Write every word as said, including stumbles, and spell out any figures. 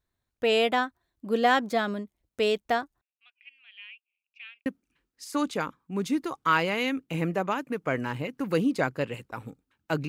പേട, ഗുലാബ് ജാമുൻ, പേത്ത, मक्खन मलाई, चांद सोचा मुझे तो आई आई एम अहमदाबाद में पढ़ना है तो वहीं जाकर रहता हूँ। अगली